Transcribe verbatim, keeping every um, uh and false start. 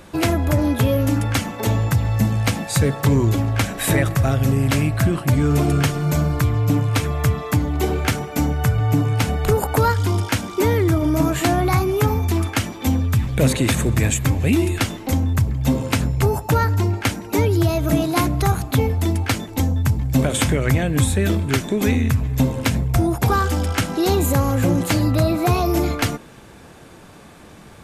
Le bon Dieu, c'est pour faire parler les curieux. Pourquoi le loup mange l'agneau? Parce qu'il faut bien se nourrir. Pourquoi le lièvre et la tortue? Parce que rien ne sert de courir. Pourquoi les anges ont-ils des ailes?